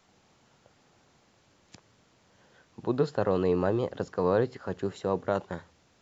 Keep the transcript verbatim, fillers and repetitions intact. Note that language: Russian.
буду стороной маме разговаривать хочу все обратно